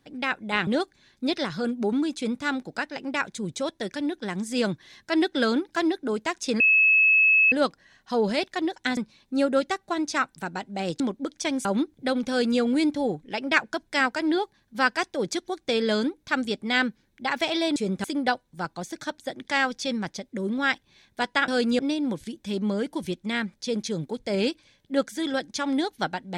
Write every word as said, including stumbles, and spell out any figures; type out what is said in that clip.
lãnh đạo Đảng, nước, nhất là hơn bốn mươi chuyến thăm của các lãnh đạo chủ chốt tới các nước láng giềng, các nước lớn, các nước đối tác chiến lược, hầu hết các nước a sê an, nhiều đối tác quan trọng và bạn bè trong một bức tranh sống. Đồng thời, nhiều nguyên thủ, lãnh đạo cấp cao các nước và các tổ chức quốc tế lớn thăm Việt Nam đã vẽ lên truyền thống sinh động và có sức hấp dẫn cao trên mặt trận đối ngoại và tạm thời tạo nên một vị thế mới của Việt Nam trên trường quốc tế, được dư luận trong nước và bạn bè